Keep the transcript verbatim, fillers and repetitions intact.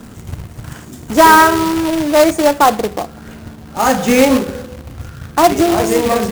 Jang, very siya padre po. Ah, Jane. Ah, Jane. Ah, Jane.